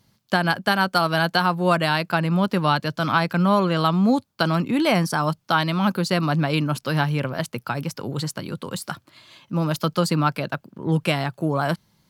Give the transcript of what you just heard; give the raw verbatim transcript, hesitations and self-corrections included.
tänä, tänä talvena tähän vuoden aikaan, niin motivaatiot on aika nollilla, mutta noin yleensä ottaen, niin mä oon kyllä semmoinen, että mä innostun ihan hirveästi kaikista uusista jutuista. Mun mielestä on tosi makeata lukea ja kuulla